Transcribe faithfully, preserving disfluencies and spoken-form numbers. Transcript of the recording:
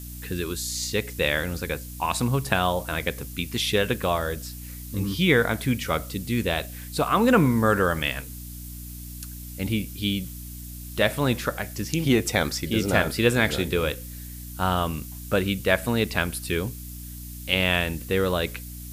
because it was sick there and it was like an awesome hotel and I got to beat the shit out of guards. And mm-hmm. here I'm too drugged to do that. So I'm gonna murder a man. And he he definitely try. Does he? He attempts. He, he does attempts. Not, he doesn't actually no. do it. Um, but he definitely attempts to. And they were like,